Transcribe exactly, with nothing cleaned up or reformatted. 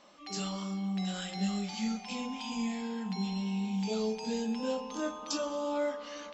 Dong, I know you can hear me. Open up the door.